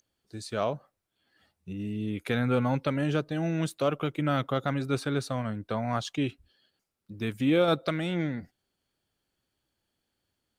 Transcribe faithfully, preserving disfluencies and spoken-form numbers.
potencial. E querendo ou não, também já tem um histórico aqui na, com a camisa da seleção, né? Então acho que devia também